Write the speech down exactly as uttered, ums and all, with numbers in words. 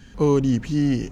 เออดิพี่